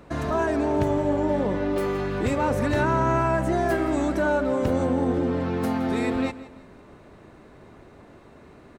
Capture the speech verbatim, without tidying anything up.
И во взгляде утону.